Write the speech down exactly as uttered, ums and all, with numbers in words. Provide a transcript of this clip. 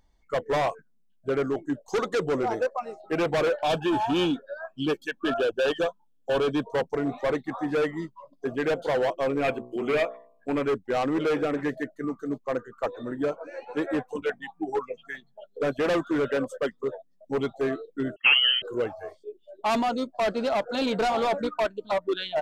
ਕਪੜਾ ਜਿਹੜੇ ਲੋਕੀ ਖੁੱਲ ਕੇ ਬੋਲੇ ਨੇ ਇਹਦੇ ਬਾਰੇ ਅੱਜ ਹੀ ਲਿਖ ਕੇ ਭੇਜਿਆ ਜਾਏਗਾ ਔਰ ਇਹਦੀ ਪ੍ਰੋਪਰ ਇਨਕੁਆਇਰੀ ਕੀਤੀ ਜਾਏਗੀ ਤੇ ਜਿਹੜੇ ਭਰਾਵਾਂ ਨੇ ਅੱਜ ਬੋਲਿਆ ਉਹਨਾਂ ਦੇ ਬਿਆਨ ਵੀ ਲਏ ਜਾਣਗੇ ਕਿ ਕਿਹਨੂੰ ਕਿਹਨੂੰ ਕਣਕ ਘੱਟ ਮਿਲ ਗਿਆ ਤੇ ਇੱਥੋਂ ਦੇ ਡੀਪੂ ਹੋਲਡਰ ਤੇ ਜਾਂ ਜਿਹੜਾ ਵੀ ਕੋਈ ਹੈਗਾ ਇੰਸਪੈਕਟਰ ਉਹਦੇ ਤੇ ਕਰਵਾਈ ਜਾਏਗੀ। ਆਮ ਆਦਮੀ ਪਾਰਟੀ ਦੇ ਆਪਣੇ ਲੀਡਰਾਂ ਵੱਲੋਂ ਆਪਣੀ ਪਾਰਟੀ ਦੇ ਖਿਲਾਫ ਬੋਲਿਆ ਜਾ